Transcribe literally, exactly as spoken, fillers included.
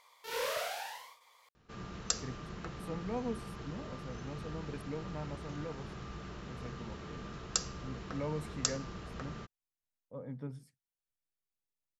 Son lobos, ¿no? O sea, no son hombres lobos, nada más son lobos. O sea, como que lobos gigantes, ¿no? Entonces,